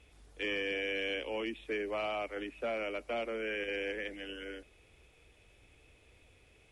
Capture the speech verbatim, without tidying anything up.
Eh, hoy se va a realizar a la tarde en el